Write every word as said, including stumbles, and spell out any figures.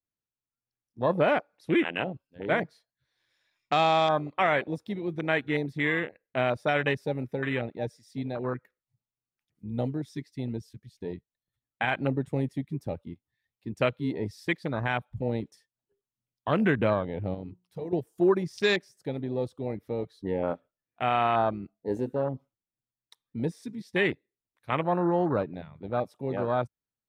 Love that. Sweet. I know. Thanks. Um, all right, let's keep it with the night games here. Uh, Saturday, seven thirty on the S E C Network. Number sixteen, Mississippi State. At number twenty-two, Kentucky. Kentucky, a six and a half point underdog at home. Total forty-six. It's going to be low scoring, folks. Yeah. Um, Is it, though? Mississippi State, kind of on a roll right now. They've outscored yep. the last